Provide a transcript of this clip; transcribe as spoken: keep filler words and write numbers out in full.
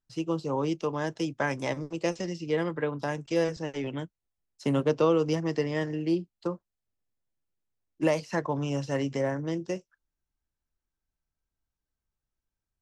así con cebolla y tomate y pan. Ya en mi casa ni siquiera me preguntaban qué iba a desayunar, sino que todos los días me tenían listo la, esa comida. O sea, literalmente